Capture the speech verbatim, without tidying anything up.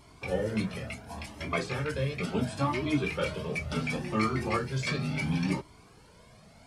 all weekend. And by Saturday, the Woodstock Music Festival is the third largest city in New York.